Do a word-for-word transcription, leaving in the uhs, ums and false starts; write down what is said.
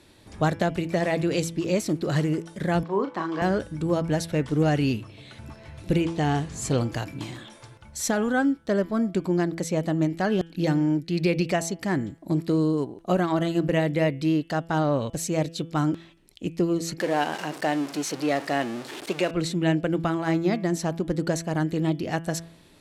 Warta Berita Radio S B S untuk hari Rabu tanggal dua belas Februari. Berita selengkapnya. Saluran telepon dukungan kesehatan mental yang, yang didedikasikan untuk orang-orang yang berada di kapal pesiar Jepang itu segera akan disediakan. tiga puluh sembilan penumpang lainnya dan satu petugas karantina di atas